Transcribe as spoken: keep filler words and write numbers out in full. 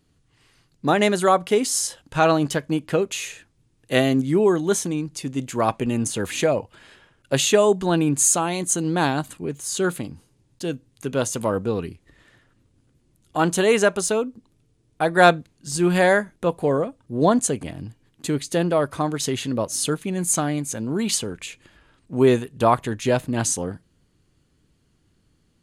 My name is Rob Case, paddling technique coach, and you're listening to the Droppin' In Surf Show, a show blending science and math with surfing to the best of our ability. On today's episode, I grabbed Zuhair Belkhora once again to extend our conversation about surfing and science and research with Doctor Jeff Nestler.